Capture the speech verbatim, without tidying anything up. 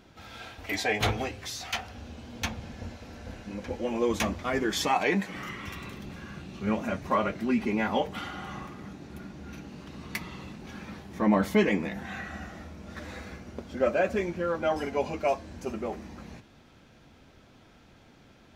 in case anything leaks. I'm going to put one of those on either side so we don't have product leaking out from our fitting there. So we got that taken care of. Now we're going to go hook up to the building.